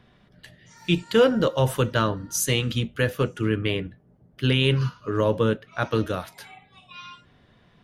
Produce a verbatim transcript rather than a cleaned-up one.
He turned the offer down, saying he preferred to remain "plain Robert Applegarth".